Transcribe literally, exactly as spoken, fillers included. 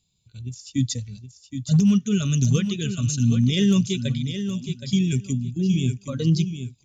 அது ஃபியூச்சர்ல அது மட்டும் இல்லாம இந்த வெர்டிகல் ஃபங்க்ஷன் மேல் நோக்கியே கட்டி மேல் நோக்கியே கீழ் நோக்கி பூமியை கடைஞ்சி